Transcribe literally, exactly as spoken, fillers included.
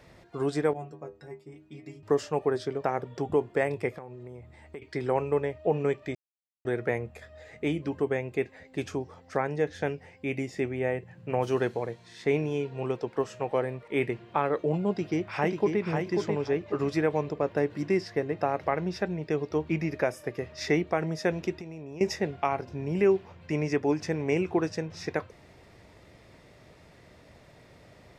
রুজিরা বন্দ্যোপাধ্যায়কে ইডি প্রশ্ন করেছিল তার দুটো ব্যাংক অ্যাকাউন্ট নিয়ে, একটি লন্ডনে, অন্য একটি ব্যাংক। এই দুটো ব্যাংকের কিছু ট্রানজাকশন ইডি সিবিআইয়ের নজরে পড়ে, সেই নিয়েই মূলত প্রশ্ন করেন ইডি। আর অন্যদিকে হাইকোর্টের নির্দেশ অনুযায়ী রুজিরা বন্দ্যোপাধ্যায় বিদেশ গেলে তার পারমিশন নিতে হতো ইডির কাছ থেকে। সেই পারমিশন কি তিনি নিয়েছেন? আর নিলেও তিনি যে বলছেন মেল করেছেন সেটা